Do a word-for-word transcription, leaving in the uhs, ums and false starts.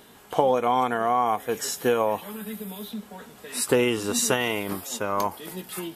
pull it on or off, it still stays the same. So